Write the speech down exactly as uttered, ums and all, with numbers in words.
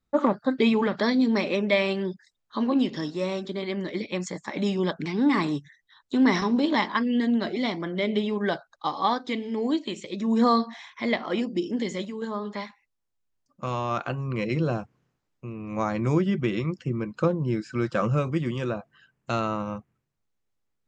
Rất là thích đi du lịch đó, nhưng mà em đang không có nhiều thời gian, cho nên em nghĩ là em sẽ phải đi du lịch ngắn ngày. Nhưng mà không biết là anh nên nghĩ là mình nên đi du lịch ở trên núi thì sẽ vui hơn, hay là ở dưới biển thì sẽ vui hơn ta? Ờ, anh nghĩ là ừ, ngoài núi với biển thì mình có nhiều sự lựa chọn hơn. Ví dụ như là ờ,